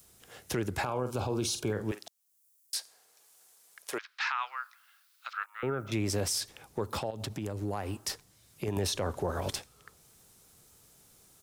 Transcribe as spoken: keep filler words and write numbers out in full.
through the power of the Holy Spirit, with through the power of the name of Jesus, we're called to be a light in this dark world.